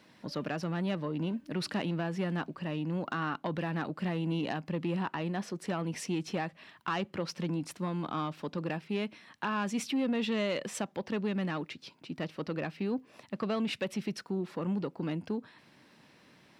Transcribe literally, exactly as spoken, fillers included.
Zobrazovania vojny, ruská invázia na Ukrajinu a obrana Ukrajiny prebieha aj na sociálnych sieťach, aj prostredníctvom fotografie a zisťujeme, že sa potrebujeme naučiť čítať fotografiu ako veľmi špecifickú formu dokumentu.